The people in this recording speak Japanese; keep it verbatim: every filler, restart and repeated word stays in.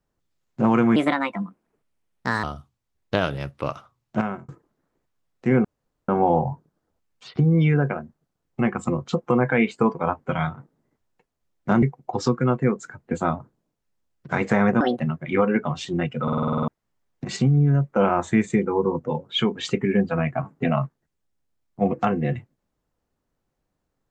俺も譲らないと思う。ああ。だよね、やっぱ。うん。っていうのも、親友だからね。なんかその、ちょっと仲いい人とかだったら、なんで姑息な手を使ってさ、あいつはやめた方がいいってなんか言われるかもしんないけど、親友だったら正々堂々と勝負してくれるんじゃないかなっていうのは、あるんだよね。